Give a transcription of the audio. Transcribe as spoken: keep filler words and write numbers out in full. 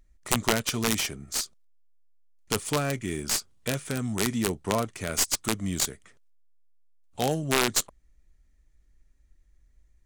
Congratulations! The flag is F M radio broadcasts good music. All words